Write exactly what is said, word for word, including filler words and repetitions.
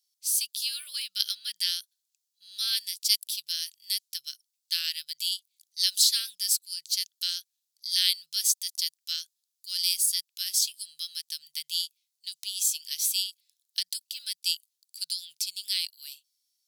Secure ꯑꯣꯏꯕ ꯑꯃꯗ ꯃꯥꯅ ꯆꯠꯈꯤꯕ ꯅꯠꯇꯕ ꯇꯥꯔꯕꯗꯤ ꯂꯝꯁꯥꯡꯗ ꯁ꯭ꯀꯨꯜ ꯆꯠꯄ, ꯂꯥꯏꯟ ꯕꯁꯇ ꯆꯠꯄ, ꯀꯣꯂꯦꯖ ꯆꯠꯄ ꯑꯁꯤꯒꯨꯝꯕ ꯃꯇꯝꯗꯗꯤ ꯅꯨꯄꯤꯁꯤꯡ ꯑꯁꯤ ꯑꯗꯨꯛꯀꯤ ꯃꯇꯤꯛ ꯈꯨꯗꯣꯡꯊꯤꯅꯤꯡꯉꯥꯏ ꯑꯣꯏ꯫